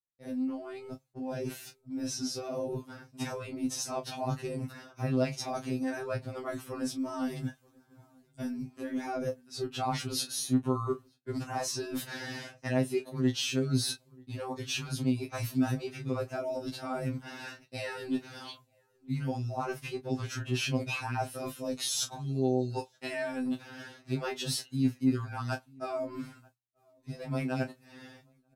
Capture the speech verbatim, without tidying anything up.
Annoying wife, Missus O, telling me to stop talking. I like talking, and I like when the microphone is mine. And there you have it. So Josh was super impressive, and I think what it shows, you know, it shows me, I, I meet people like that all the time, and, you know, a lot of people, the traditional path of, like, school, and they might just e- either not, um, they might not